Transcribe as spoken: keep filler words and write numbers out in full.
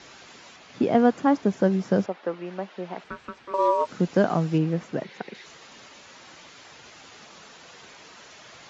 He advertised the services of the women he had successfully recruited on various websites.